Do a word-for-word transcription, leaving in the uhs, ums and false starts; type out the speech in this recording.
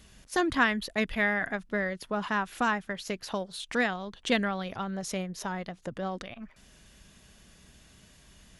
Sometimes a pair of birds will have five or six holes drilled, generally on the same side of the building.